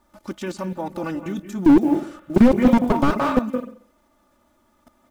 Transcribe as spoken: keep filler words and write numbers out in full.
구칠삼공 또는 유튜브 무료 배우만